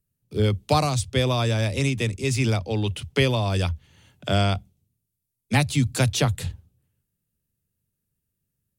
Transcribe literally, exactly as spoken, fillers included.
ö, paras pelaaja ja eniten esillä ollut pelaaja, ö, Matthew Tkachuk.